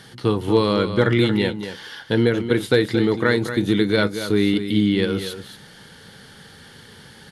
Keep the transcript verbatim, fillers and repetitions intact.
в Берлине между представителями украинской делегации и